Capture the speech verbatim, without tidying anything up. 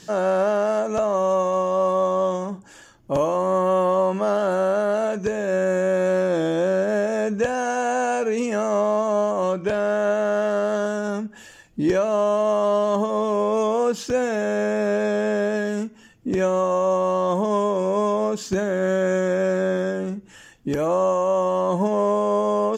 آمده در یادم یا حسین یا حسین یا